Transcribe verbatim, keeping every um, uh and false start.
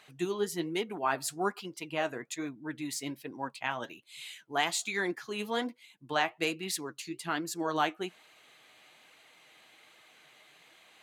doulas and midwives working together to reduce infant mortality. Last year in Cleveland, Black babies were two times more likely